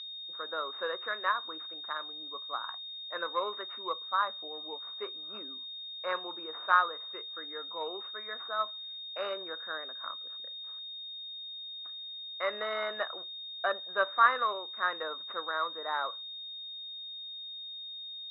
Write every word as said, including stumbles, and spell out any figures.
for those so that you're not wasting time when you apply. And the roles that you apply for will fit you and will be a solid fit for your goals for yourself and your current accomplishments. And then uh, the final kind of, to round it out,